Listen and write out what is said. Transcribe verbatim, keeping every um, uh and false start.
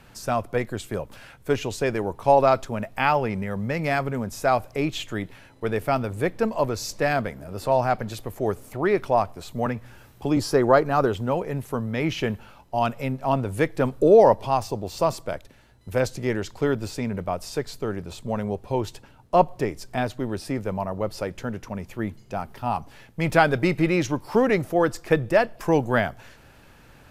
South Bakersfield. Officials say they were called out to an alley near Ming Avenue and South H Street where they found the victim of a stabbing. Now, this all happened just before three o'clock this morning. Police say right now there's no information on, in, on the victim or a possible suspect. Investigators cleared the scene at about six thirty this morning. We'll post updates as we receive them on our website, turn to twenty-three dot com. Meantime, the B P D is recruiting for its cadet program.